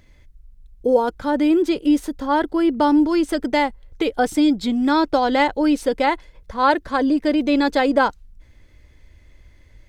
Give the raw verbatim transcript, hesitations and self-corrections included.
ओह् आखा दे न जे इस थाह्‌र कोई बम्ब होई सकदा ऐ ते असें जिन्ना तौले होई सकै थाह्‌र खाल्ली करी देना चाहिदा।